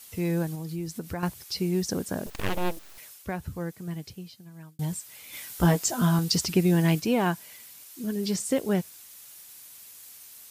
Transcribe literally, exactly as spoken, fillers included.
through, and we'll use the breath too. So it's a breath work meditation around this. But um, just to give you an idea, you want to just sit with